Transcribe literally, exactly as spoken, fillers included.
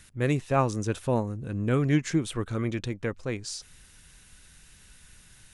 Many thousands had fallen, and no new troops were coming to take their place.